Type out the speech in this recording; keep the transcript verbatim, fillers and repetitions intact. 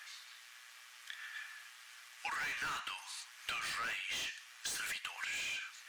O reinado dos reis servidores.